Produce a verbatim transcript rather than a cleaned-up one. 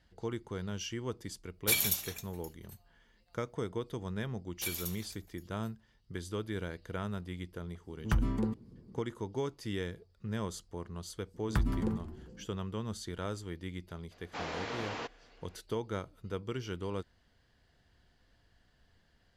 Koliko je naš život isprepleten s tehnologijom. Kako je gotovo nemoguće zamisliti dan bez dodira ekrana digitalnih uređaja. Koliko god je neosporno sve pozitivno što nam donosi razvoj digitalnih tehnologija, od toga da brže dolazi